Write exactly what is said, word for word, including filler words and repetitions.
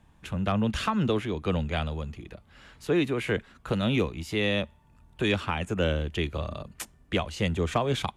程当中，他们都是有各种各样的问题的，所以就是可能有一些对于孩子的这个表现就稍微少